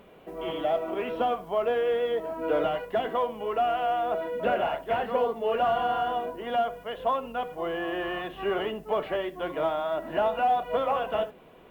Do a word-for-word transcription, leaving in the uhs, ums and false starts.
Il a pris sa volée de la cage au moulin, de la cage au moulin. Il a fait son appui sur une pochette de grains. La patate.